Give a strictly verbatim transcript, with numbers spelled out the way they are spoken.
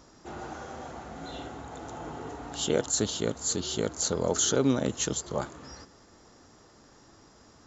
сердце сердце сердце волшебное чудо